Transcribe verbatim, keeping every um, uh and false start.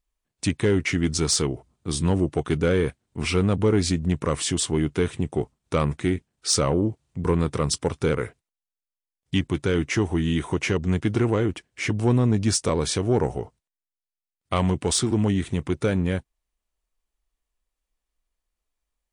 Тікаючи від зе се у, знову покидає, вже на березі Дніпра, всю свою техніку, танки, САУ, бронетранспортери. І питаю, чого її хоча б не підривають, щоб вона не дісталася ворогу. А ми посилимо їхнє питання,